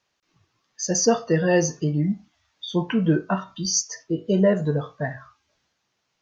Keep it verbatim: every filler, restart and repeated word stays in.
Sa sœur Thérèse et lui sont tous deux harpistes et élèves de leur père.